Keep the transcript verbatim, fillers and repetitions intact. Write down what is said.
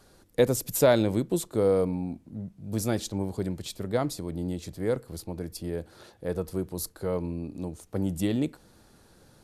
Это специальный выпуск. Вы знаете, что мы выходим по четвергам. Сегодня не четверг. Вы смотрите этот выпуск ну, в понедельник.